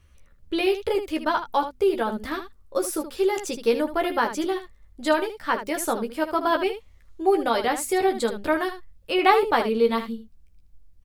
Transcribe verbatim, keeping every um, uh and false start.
ପ୍ଲେଟ୍‌ରେ ଥିବା ଅତି ରନ୍ଧା ଓ ଶୁଖିଲା ଚିକେନ୍ ଉପରେ ବାଜିଲା ଜଣେ ଖାଦ୍ୟ ସମୀକ୍ଷକ ଭାବେ, ମୁଁ ନୈରାଶ୍ୟର ଯନ୍ତ୍ରଣା ଏଡ଼ାଇ ପାରିଲି ନାହିଁ।